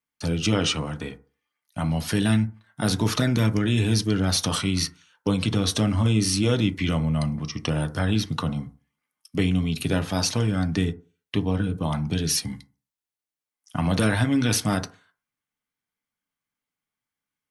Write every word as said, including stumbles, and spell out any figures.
سر جایش آورده. اما فعلا از گفتن درباره حزب رستاخیز با اینکه داستان‌های زیادی پیرامون آن وجود دارد پرهیز می‌کنیم، به این امید که در فصل‌های آینده دوباره به آن برسیم. اما در همین قسمت